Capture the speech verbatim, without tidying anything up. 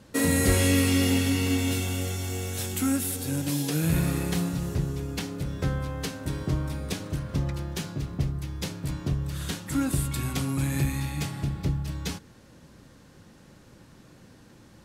Drifting away, drifting away.